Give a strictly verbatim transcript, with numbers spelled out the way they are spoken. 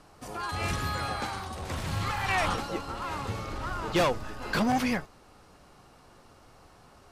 Yo, come over here!